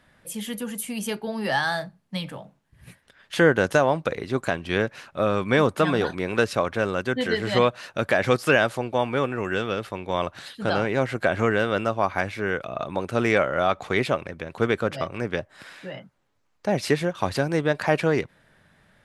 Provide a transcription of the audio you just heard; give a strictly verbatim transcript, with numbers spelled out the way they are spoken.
其实就是去一些公园那种是的，再往北就感觉呃没有这么有偏了。名的小镇了，就对对对，只是说呃感受自然风光，没有那种人文风光了。可能是的，要是感受人文的话，还是呃蒙特利尔啊、魁省那边、魁北克城对那边。对。但是其实好像那边开车也